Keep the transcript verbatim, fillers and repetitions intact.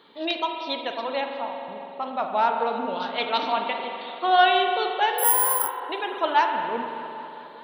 นี่ต้องคิดเดี๋ยวต้องเรียกสองต้องแบบว่ารวมหัวเอกละครกันอีกเฮ้ยตื่นเต้นนะนี่เป็นคนแรกของรุ่น